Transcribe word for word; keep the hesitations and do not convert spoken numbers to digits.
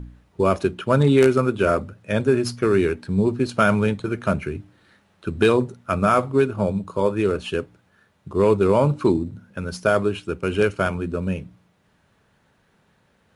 who after twenty years on the job ended his career to move his family into the country to build an off-grid home called the Earthship, grow their own food, and establish the Paget family domain.